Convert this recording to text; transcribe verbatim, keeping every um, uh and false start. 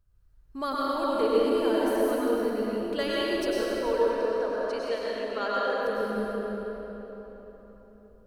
మాకు డెలివరీ ఆలస్యమవుతోందని క్లయింట్కి చెప్పకపోవడంతో తప్పు చేశానని బాధపడుతున్నాను.